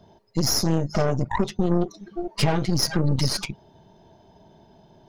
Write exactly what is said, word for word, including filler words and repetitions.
is served by the Quitman County School District.